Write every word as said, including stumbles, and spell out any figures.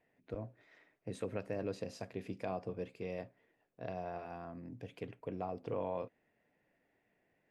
e suo fratello si è sacrificato perché, ehm, perché quell'altro